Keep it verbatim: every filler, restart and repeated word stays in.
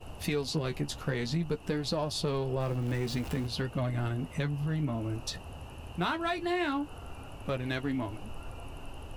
feels like it's crazy, but there's also a lot of amazing things that are going on in every moment. Not right now, but in every moment.